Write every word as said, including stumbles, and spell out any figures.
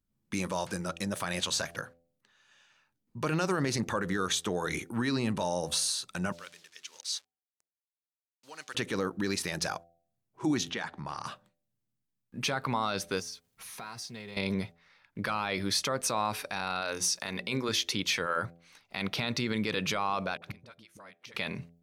be involved in the in the financial sector. But another amazing part of your story really involves a number of individuals. One in particular really stands out. Who is Jack Ma? Jack Ma is this fascinating guy who starts off as an English teacher and can't even get a job at Kentucky Fried Chicken